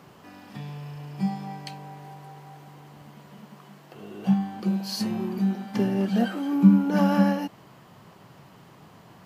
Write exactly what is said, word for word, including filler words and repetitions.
Blackbirds sing the dead of night.